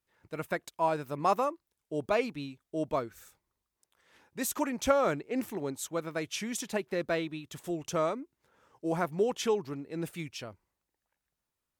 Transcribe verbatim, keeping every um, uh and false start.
that affect either the mother or baby or both. This could in turn influence whether they choose to take their baby to full term or have more children in the future.